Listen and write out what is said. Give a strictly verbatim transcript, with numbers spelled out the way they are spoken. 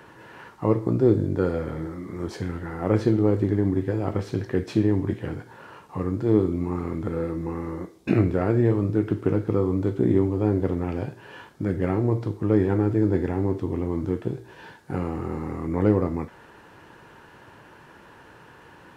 அவருக்கு வந்து இந்த அரசியல்வாதிகளையும் பிடிக்காது, அரசியல் கட்சியிலையும் பிடிக்காது. அவர் வந்து அந்த ஜாதியை வந்துட்டு பிளக்கிறது வந்துட்டு இவங்க தான்ங்கிறனால இந்த கிராமத்துக்குள்ளே ஏனாதையும் இந்த கிராமத்துக்குள்ளே வந்துட்டு நுழைவிட மாட்டார்.